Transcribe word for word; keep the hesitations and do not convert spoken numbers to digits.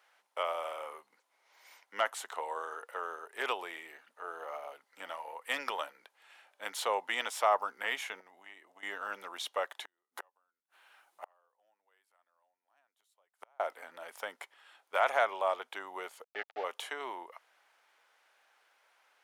uh, Mexico or, or Italy or, uh, you know, England. And so being a sovereign nation, we, we earn the respect to govern our own ways on our own land, just like that. And I think that had a lot to do with I C W A too.